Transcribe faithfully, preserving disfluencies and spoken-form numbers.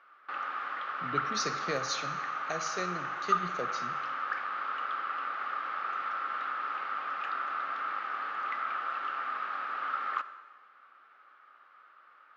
Depuis sa création, Hassen Khelifati